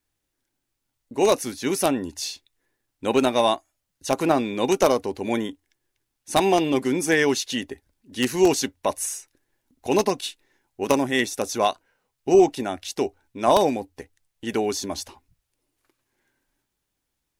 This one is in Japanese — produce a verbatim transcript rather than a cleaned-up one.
ごがつじゅうさんにち、信長は嫡男信忠と共にさんまんの軍勢を率いて岐阜を出発。この時、織田の兵士たちは大きな木と縄を持って移動しました。